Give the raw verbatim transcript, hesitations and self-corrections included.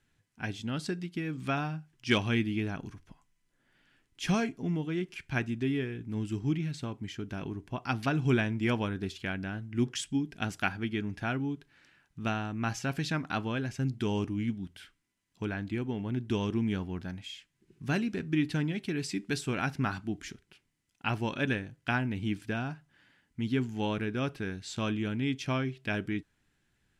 اجناس دیگه و جاهای دیگه در اروپا. چای اون موقع یک پدیده نوظهوری حساب میشد در اروپا. اول هلندیا واردش کردن، لوکس بود، از قهوه گرونتر بود و مصرفش هم اوایل اصلا دارویی بود. هلندیا به عنوان دارو می آوردنش. ولی به بریتانیا که رسید به سرعت محبوب شد. اوایل قرن هفدهم میگه واردات سالیانه چای در بریتانیا